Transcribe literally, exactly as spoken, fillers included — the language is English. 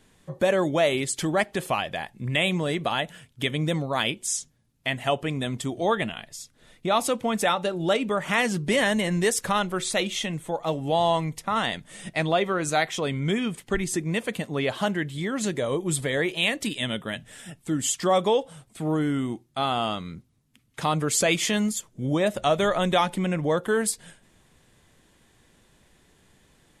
better ways to rectify that, namely by giving them rights and helping them to organize. He also points out that labor has been in this conversation for a long time, and labor has actually moved pretty significantly. A hundred years ago, it was very anti-immigrant. Through struggle, through um, conversations with other undocumented workers,